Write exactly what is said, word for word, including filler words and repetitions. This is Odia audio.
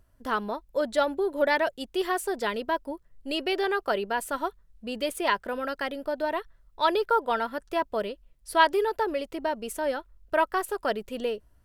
ଧାମ ଓ ଜମ୍ବୁଘୋଡ଼ାର ଇତିହାସ ଜାଣିବାକୁ ନିବେଦନ କରିବା ସହ ବିଦେଶୀ ଆକ୍ରମଣକାରୀଙ୍କ ଦ୍ଵାରା ଅନେକ ଗଣହତ୍ୟା ପରେ ସ୍ଵାଧୀନତା ମିଳିଥିବା ବିଷୟ ପ୍ରକାଶ କରିଥିଲେ ।